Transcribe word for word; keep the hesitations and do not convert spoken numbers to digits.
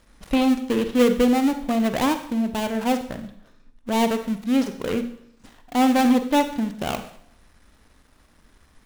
fancied he had been on the point of asking about her husband, rather confusedly, and then had checked himself.